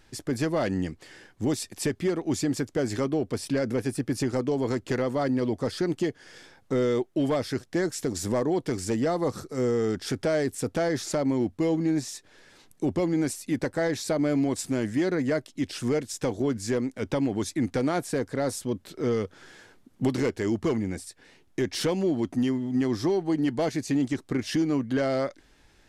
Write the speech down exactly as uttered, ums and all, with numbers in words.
спадзяванні. Вось цяпер у семдзесят пяць гадоў пасля дваццаціпяцігадовага кіравання Лукашэнкі у вашых тэкстах, зваротах, заявах чытаецца тая ж самая упэўненасць, упэўненасць і такая ж самая моцная вера, як і чвэрць стагоддзя таму. Вось інтанацыя якраз вот, вот гэтая упэўненасць. Чаму вот, няўжо вы не бачыце нейкіх прычынаў для